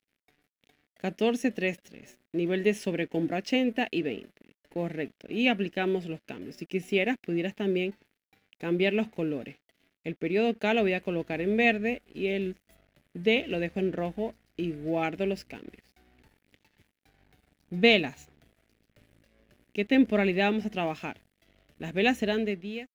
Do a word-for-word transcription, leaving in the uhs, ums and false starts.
catorce, tres, tres. Nivel de sobrecompra ochenta y veinte. Correcto. Y aplicamos los cambios. Si quisieras, pudieras también cambiar los colores. El periodo K lo voy a colocar en verde y el D lo dejo en rojo y guardo los cambios. Velas. ¿Qué temporalidad vamos a trabajar? Las velas serán de diez